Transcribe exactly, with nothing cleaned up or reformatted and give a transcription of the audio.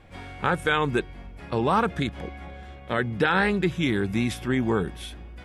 I found that a lot of people are dying to hear these three words: